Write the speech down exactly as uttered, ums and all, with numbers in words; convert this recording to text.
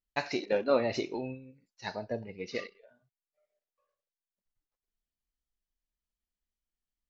Chắc chị lớn rồi là chị cũng chả quan tâm đến cái chuyện đấy nữa.